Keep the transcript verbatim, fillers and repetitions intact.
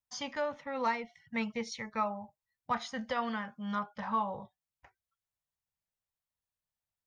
As you go through life, make this your goal. Watch the donut, not the hole.